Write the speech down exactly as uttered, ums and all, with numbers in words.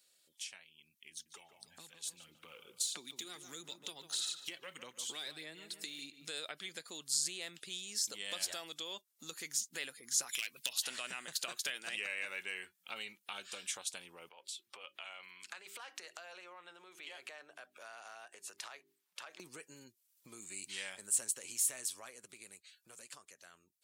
chain is gone if there's no birds. But we do have robot dogs. Yeah, robot dogs. Right at the end, the, the I believe they're called Z M Ps that yeah. bust down the door. Look, ex- They look exactly like the Boston Dynamics dogs, don't they? Yeah, yeah, they do. I mean, I don't trust any robots, but... Um... And he flagged it earlier on in the movie. Yeah. Again, uh, uh, it's a tight, tightly written movie yeah. in the sense that he says right at the beginning, no, they can't get down